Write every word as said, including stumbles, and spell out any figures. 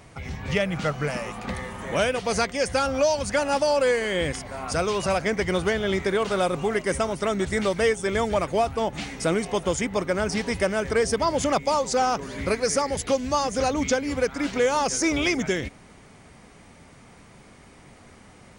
Jennifer Blake. Bueno, pues aquí están los ganadores. Saludos a la gente que nos ve en el interior de la República. Estamos transmitiendo desde León, Guanajuato, San Luis Potosí por Canal siete y Canal trece. Vamos a una pausa. Regresamos con más de la lucha libre triple A sin límite.